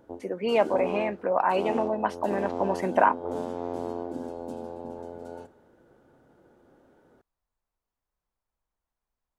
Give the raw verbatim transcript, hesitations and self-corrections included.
cirugía, por ejemplo, ahí yo me voy más o menos como centrando.